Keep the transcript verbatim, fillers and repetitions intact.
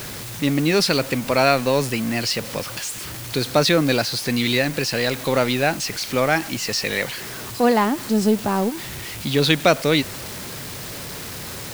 Bienvenidos a la temporada dos de Inercia Podcast, tu espacio donde la sostenibilidad empresarial cobra vida, se explora y se celebra. Hola, yo soy Pau. Y yo soy Pato. Y